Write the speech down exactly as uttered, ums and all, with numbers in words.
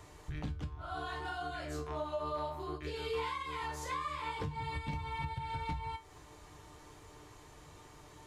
Boa noite, povo, que eu cheguei.